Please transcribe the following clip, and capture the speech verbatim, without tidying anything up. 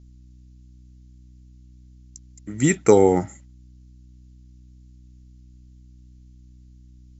вито